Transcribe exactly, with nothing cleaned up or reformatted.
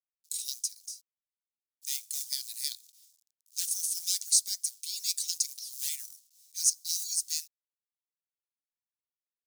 content. They go hand in hand. Therefore, from my perspective, being a content creator has always been